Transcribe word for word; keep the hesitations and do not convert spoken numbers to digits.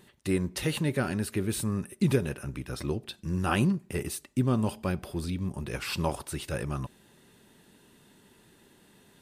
den Techniker eines gewissen Internetanbieters lobt. Nein, er ist immer noch bei ProSieben und er schnorrt sich da immer noch.